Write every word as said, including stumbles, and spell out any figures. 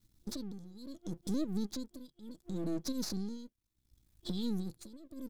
चे डिलिव्हरी इतली विचित्र आणि अडीची आशिल्ली. हें विचारना परत